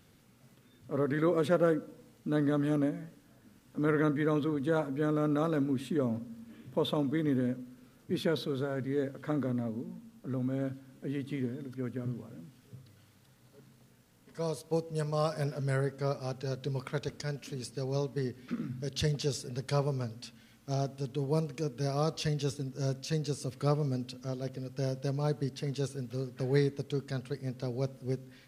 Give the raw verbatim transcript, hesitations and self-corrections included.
Alors, dilo asyadai nangamyane, American Piranzu ja bianla nale musion, posong bini de, Isha society kanganagu, lome ayijire, because both Myanmar and America are the democratic countries, there will be uh, changes in the government. Uh, the, the one, there are changes in uh, changes of government, uh, like you know, there, there might be changes in the, the way the two countries interact with, with